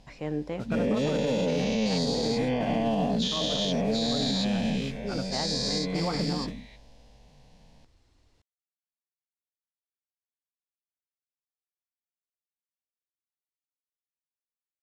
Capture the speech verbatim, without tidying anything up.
gente. quince años, veinte, igual no.